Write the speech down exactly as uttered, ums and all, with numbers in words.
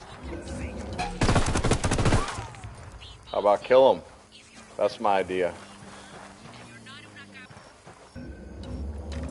How about kill him? That's my idea.